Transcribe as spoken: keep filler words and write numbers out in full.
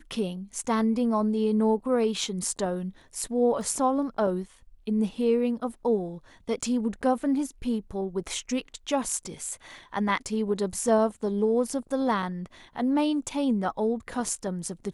king, standing on the inauguration stone, swore a solemn oath, in the hearing of all, that he would govern his people with strict justice, and that he would observe the laws of the land and maintain the old customs of the